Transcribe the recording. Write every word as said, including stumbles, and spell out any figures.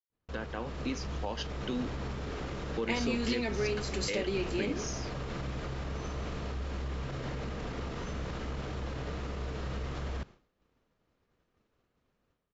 The town is host to And using our brains to study again.